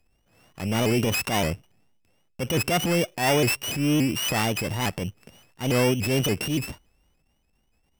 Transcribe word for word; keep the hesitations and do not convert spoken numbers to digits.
I'm not a legal scholar. But there's definitely always two sides that happen. I know James O'Keefe